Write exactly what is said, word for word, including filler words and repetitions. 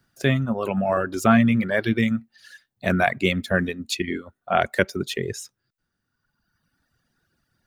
thing, a little more designing and editing, and that game turned into uh, Cut to the Chase.